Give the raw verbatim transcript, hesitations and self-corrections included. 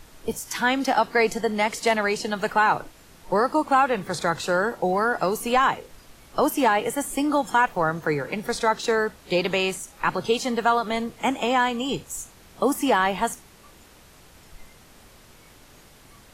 It's time to upgrade to the next generation of the cloud, Oracle Cloud Infrastructure, or O C I. O C I is a single platform for your infrastructure, database, application development, and A I needs. O C I has